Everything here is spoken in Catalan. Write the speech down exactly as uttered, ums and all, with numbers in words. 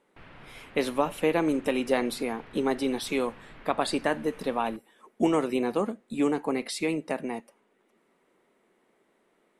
Es va fer amb intel·ligència, imaginació, capacitat de treball, un ordinador i una connexió a Internet.